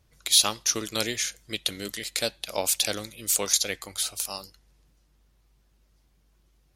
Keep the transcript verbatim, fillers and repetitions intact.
Gesamtschuldnerisch mit der Möglichkeit der Aufteilung im Vollstreckungsverfahren.